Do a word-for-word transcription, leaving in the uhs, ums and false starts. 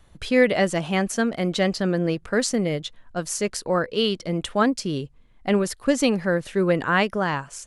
appeared as a handsome and gentlemanly personage of six or eight and twenty, and was quizzing her through an eyeglass.